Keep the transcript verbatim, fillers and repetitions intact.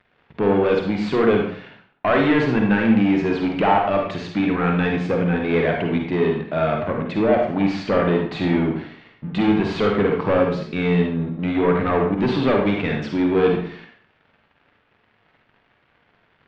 as we sort of, our years in the nineties, as we got up to speed around ninety-seven, ninety-eight, after we did uh, Apartment two F, we started to do the circuit of clubs in New York, and our, this was our weekends. We would